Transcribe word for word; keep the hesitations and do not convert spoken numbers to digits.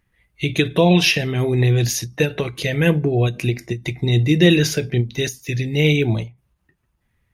Iki tol šiame universiteto kieme buvo atlikti tik nedidelės apimties tyrinėjimai.